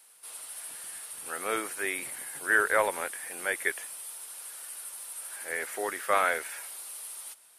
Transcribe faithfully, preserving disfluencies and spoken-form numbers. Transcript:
remove the rear element and make it a forty-five.